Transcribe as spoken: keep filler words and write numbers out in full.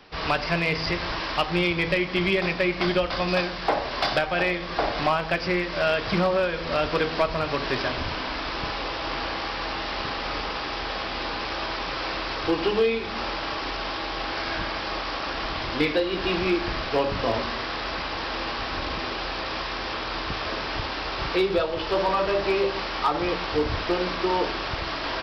মাঝখানে এসছে। আপনি এই নেতাই টিভি আর নেতাই টিভি ডট কমের ব্যাপারে মার কাছে কীভাবে করে প্রার্থনা করতে চান? প্রথমেই নেতাজি টিভি ডট কম এই ব্যবস্থাপনাটাকে আমি অত্যন্ত